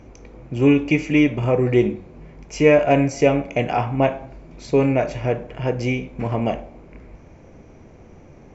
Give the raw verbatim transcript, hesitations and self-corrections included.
Zulkifli Baharudin, Chia Ann Siang and Ahmad Sonhadji Mohamad.